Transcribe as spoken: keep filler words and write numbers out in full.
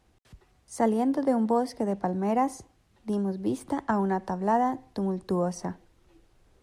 saliendo de un bosque de palmeras, dimos vista a una tablada tumultuosa.